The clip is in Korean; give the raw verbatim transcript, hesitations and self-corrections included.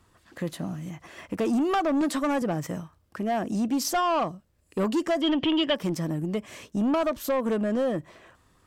그렇죠. 예. 그러니까 입맛 없는 척은 하지 마세요. 그냥 입이 써. 여기까지는 핑계가 괜찮아요. 근데 입맛 없어 그러면은